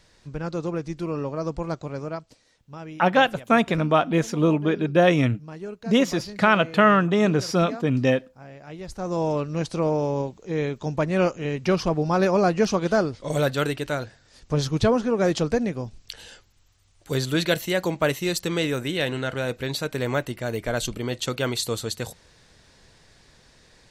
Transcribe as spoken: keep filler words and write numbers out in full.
Campeonato doble título logrado por la corredora Mavi. I got to thinking about this a little bit today, and this has kind of turned into something that. Ahí ha estado nuestro eh, compañero eh, Joshua Bumale. Hola Joshua, ¿qué tal? Hola Jordi, ¿qué tal? Pues escuchamos qué es lo que ha dicho el técnico. Pues Luis García ha comparecido este mediodía en una rueda de prensa telemática de cara a su primer choque amistoso este jueves.